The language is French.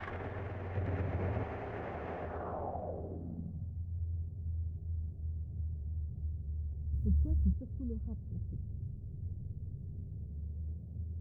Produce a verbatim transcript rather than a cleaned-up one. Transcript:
Pour toi, c'est surtout le rap qu'on fait.